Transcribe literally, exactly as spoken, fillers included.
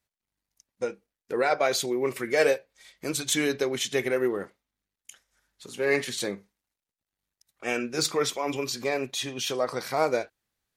But the rabbi, so we wouldn't forget it, instituted that we should take it everywhere. So it's very interesting. And this corresponds once again to Shalach Lecha, that